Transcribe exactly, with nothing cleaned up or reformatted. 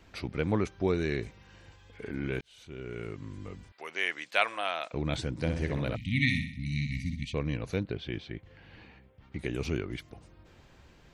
Supremo les puede les eh, puede evitar una, una sentencia condenatoria y decir que son inocentes, sí, sí, y que yo soy obispo.